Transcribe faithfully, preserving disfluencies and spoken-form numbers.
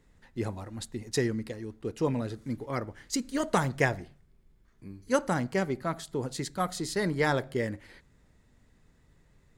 Ihan varmasti, että se ei ole mikään juttu, että suomalaiset niin kuin arvo. Sitten jotain kävi. Mm. Jotain kävi kaksituhatta, siis kaksi sen jälkeen.